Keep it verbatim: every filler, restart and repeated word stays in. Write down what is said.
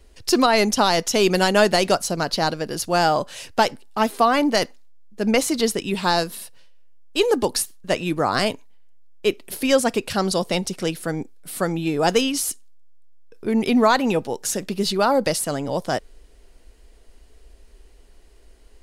to my entire team, and I know they got so much out of it as well. But I find that the messages that you have in the books that you write, it feels like it comes authentically from from you. Are these, in, in writing your books, because you are a best-selling author,